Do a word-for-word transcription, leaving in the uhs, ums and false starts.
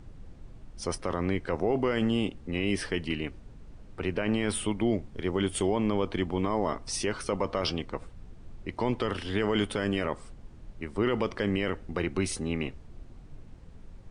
со стороны кого бы они ни исходили. Предание суду революционного трибунала всех саботажников и контрреволюционеров и выработка мер борьбы с ними.